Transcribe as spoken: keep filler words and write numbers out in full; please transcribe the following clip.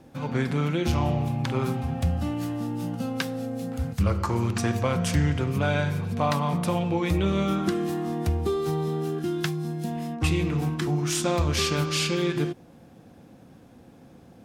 Tombé de légende, la côte est battue de mer par un tambourineux qui nous pousse à rechercher des